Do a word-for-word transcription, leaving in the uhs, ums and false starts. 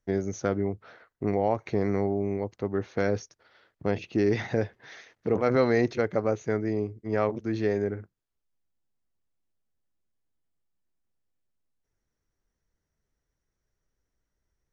mesmo, sabe? Um, um Wacken ou um Oktoberfest. Eu acho que provavelmente vai acabar sendo em, em algo do gênero.